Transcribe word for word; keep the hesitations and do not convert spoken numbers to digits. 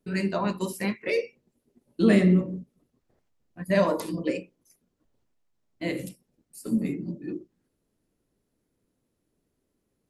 então eu estou sempre lendo. Mas é ótimo ler. É, isso mesmo, viu?